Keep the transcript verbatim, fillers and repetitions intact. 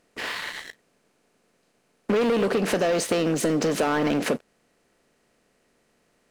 really looking for those things and designing for